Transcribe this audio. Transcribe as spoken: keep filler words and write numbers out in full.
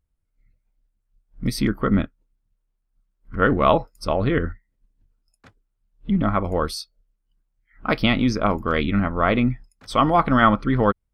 Let me see your equipment. Very well. It's all here. You now have a horse. I can't use it. Oh, great. You don't have riding. So I'm walking around with three horses.